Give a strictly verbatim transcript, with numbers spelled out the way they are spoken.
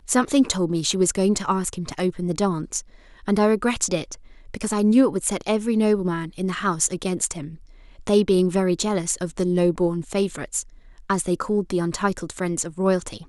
Something told me she was going to ask him to open the dance, and I regretted it, because I knew it would set every nobleman in the house against him, they being very jealous of the low-born favourites, as they called the untitled friends of royalty.